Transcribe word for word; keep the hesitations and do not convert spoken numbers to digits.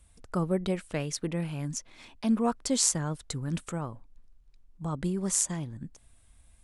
covered her face with her hands, and rocked herself to and fro. Bobby was silent.